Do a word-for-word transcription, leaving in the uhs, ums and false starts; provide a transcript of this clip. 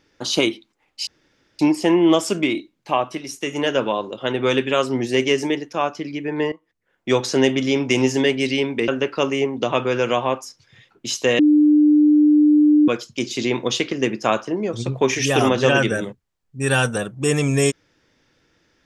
Şey, şimdi senin nasıl bir tatil istediğine de bağlı. Hani böyle biraz müze gezmeli tatil gibi mi? Yoksa ne bileyim denizime gireyim, beldede kalayım, daha böyle rahat işte vakit geçireyim. O şekilde bir tatil mi yoksa Ya koşuşturmacalı gibi birader, mi? birader benim ne